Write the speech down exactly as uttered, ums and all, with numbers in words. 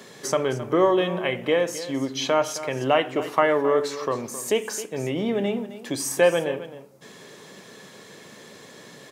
For example, in Berlin, I guess you just can light your fireworks from six in the evening to seven in